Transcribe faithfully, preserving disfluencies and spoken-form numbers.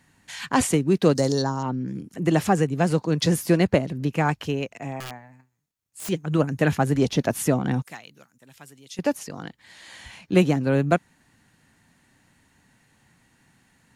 A seguito della, mhmm, della fase di vasocongestione pelvica che, ehm, si ha durante la fase di eccitazione, okay, durante la fase di eccitazione le ghiandole del bar